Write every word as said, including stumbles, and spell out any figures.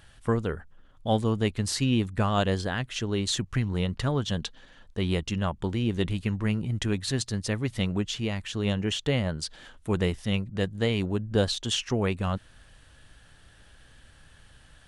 Further, although they conceive God as actually supremely intelligent, they yet do not believe that he can bring into existence everything which he actually understands, for they think that they would thus destroy God.